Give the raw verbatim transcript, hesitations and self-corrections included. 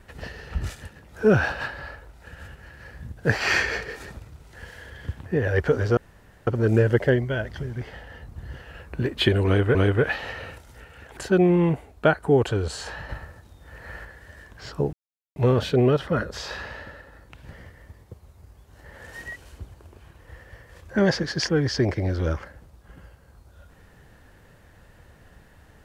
Yeah, they put this up and then never came back, clearly. Lichen all over it, all over it. Some backwaters. Salt marsh and mudflats. Oh, Essex is slowly sinking as well.